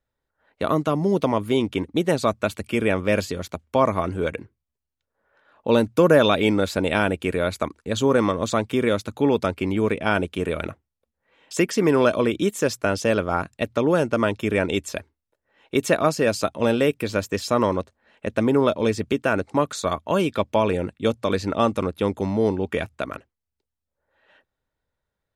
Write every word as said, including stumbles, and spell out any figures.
ja antaa muutaman vinkin, miten saat tästä kirjan versiosta parhaan hyödyn. Olen todella innoissani äänikirjoista ja suurimman osan kirjoista kulutankin juuri äänikirjoina. Siksi minulle oli itsestään selvää, että luen tämän kirjan itse. Itse asiassa olen leikkisästi sanonut, että minulle olisi pitänyt maksaa aika paljon, jotta olisin antanut jonkun muun lukea tämän.